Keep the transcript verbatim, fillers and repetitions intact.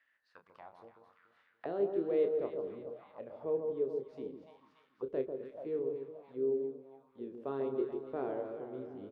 said the council. "I like your way of talking, and hope you'll succeed, but I fear you you'll find it far from easy.